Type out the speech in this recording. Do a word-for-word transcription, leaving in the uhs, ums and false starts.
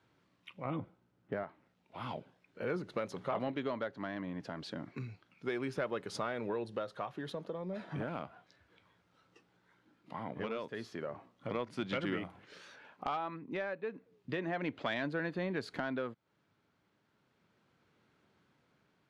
Wow. Yeah. Wow. That is expensive coffee. I won't be going back to Miami anytime soon. Do they at least have like a sign, world's best coffee or something on there? Yeah. Wow. What else? Tasty though. What else did you Better do? Be. Um, yeah, it didn't, didn't have any plans or anything. Just kind of